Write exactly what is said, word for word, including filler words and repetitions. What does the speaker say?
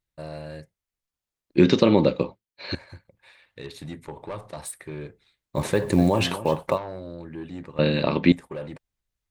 Euh, Euh, totalement d'accord. et je te dis pourquoi, parce que, en fait, moi, je crois pas en le libre euh, arbitre ou la libre.